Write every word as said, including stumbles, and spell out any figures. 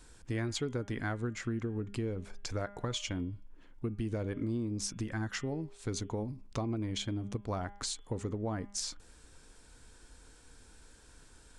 The answer that the average reader would give to that question would be that it means the actual physical domination of the blacks over the whites.